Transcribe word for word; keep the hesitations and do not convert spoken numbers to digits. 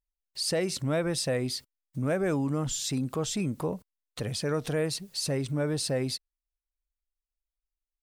seis nueve seis, nueve uno cinco cinco, tres cero tres, seis nueve seis,